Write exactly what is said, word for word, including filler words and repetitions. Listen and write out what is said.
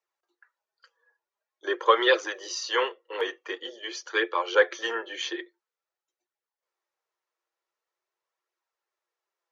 Les premières éditions ont été illustrées par Jacqueline Duché.